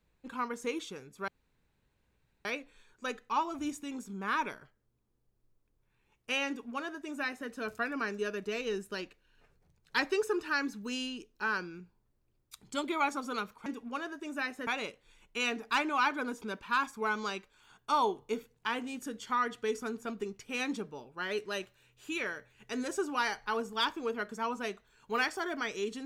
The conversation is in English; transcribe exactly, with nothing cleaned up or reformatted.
conversations, right? Right? Like, all of these things matter. And one of the things that I said to a friend of mine the other day is, like, I think sometimes we um, don't give ourselves enough credit. One of the things that I said credit, and I know I've done this in the past where I'm like, oh, if I need to charge based on something tangible, right? Like, here. And this is why I was laughing with her, because I was like, when I started my agency,